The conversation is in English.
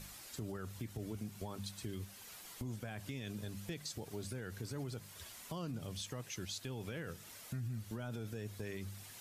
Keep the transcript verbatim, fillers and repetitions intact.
to where people wouldn't want to move back in and fix what was there, because there was a ton of structure still there. Mm-hmm. Rather, they, they